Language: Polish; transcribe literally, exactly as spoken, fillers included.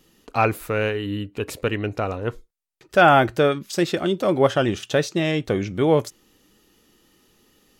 alfę i eksperymentala, nie? Tak, to w sensie oni to ogłaszali już wcześniej, to już było